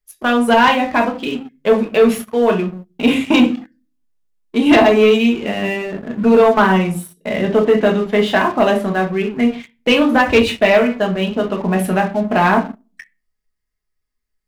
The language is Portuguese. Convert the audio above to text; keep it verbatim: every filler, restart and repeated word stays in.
para usar e acaba que eu, eu escolho. E aí é, durou mais. É, eu estou tentando fechar a coleção da Britney. Tem os da Katy Perry também, que eu estou começando a comprar.